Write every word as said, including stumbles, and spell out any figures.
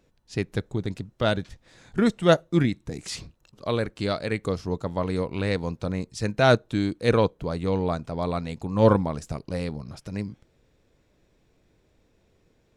sitten kuitenkin päädyt ryhtyä yrittäjiksi. Allergia, erikoisruokavalio, leivonta, niin sen täytyy erottua jollain tavalla niin kuin normaalista leivonnasta. Niin